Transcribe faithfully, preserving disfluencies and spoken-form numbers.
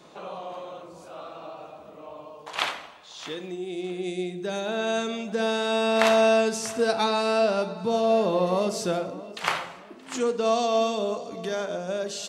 شنیدم دست عباس جدا گشت